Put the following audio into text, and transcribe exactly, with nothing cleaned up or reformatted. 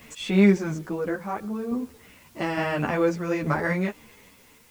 She uses glitter hot glue, and I was really admiring it.